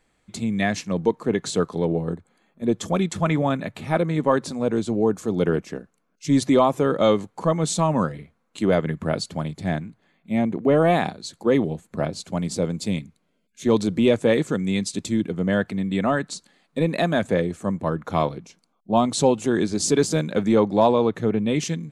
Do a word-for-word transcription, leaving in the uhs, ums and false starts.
eighteen National Book Critics Circle Award, and a twenty twenty-one Academy of Arts and Letters Award for Literature. She's the author of Chromosomery, Q Avenue Press twenty ten, and Whereas, Grey Wolf Press twenty seventeen. She holds a B F A from the Institute of American Indian Arts and an M F A from Bard College. Long Soldier is a citizen of the Oglala Lakota Nation